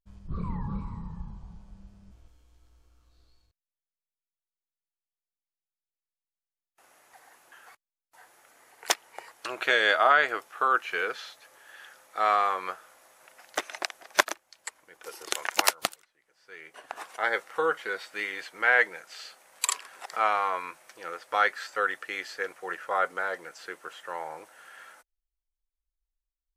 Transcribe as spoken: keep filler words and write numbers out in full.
Okay, I have purchased, um, let me put this on fire mode so you can see. I have purchased these magnets. Um, you know, this bike's thirty piece N forty-five magnet, super strong.